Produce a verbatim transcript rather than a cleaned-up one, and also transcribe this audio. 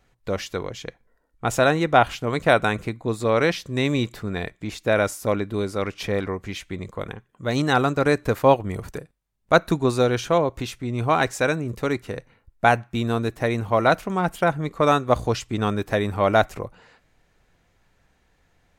داشته باشه. مثلا یه بخشنامه کردن که گزارش نمیتونه بیشتر از سال دو هزار و چهل رو پیش بینی کنه و این الان داره اتفاق میفته. بعد تو گزارش ها پیش بینی ها اکثرا اینطوره که بدبینانه ترین حالت رو مطرح میکنن و خوشبینانه ترین حالت رو.